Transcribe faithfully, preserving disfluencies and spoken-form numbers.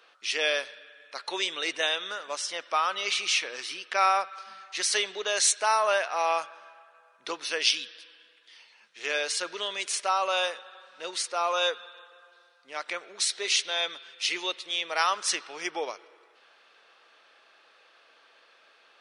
že takovým lidem vlastně Pán Ježíš říká, že se jim bude stále a dobře žít. Že se budou mít stále, neustále v nějakém úspěšném životním rámci pohybovat.